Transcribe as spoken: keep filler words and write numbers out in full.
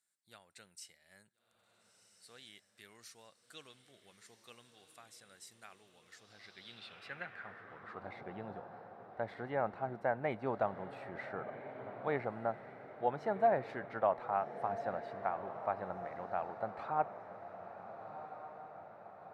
要挣钱。所以比如说哥伦布，我们说哥伦布发现了新大陆，我们说他是个英雄，现在看我们说他是个英雄，但实际上他是在内疚当中去世的。为什么呢？我们现在是知道他发现了新大陆，发现了美洲大陆，但他